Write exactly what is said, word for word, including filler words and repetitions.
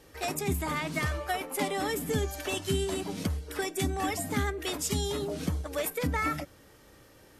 kaç هزارم قرطر و زود بگیر کدوم مرسم بچین واسه وقت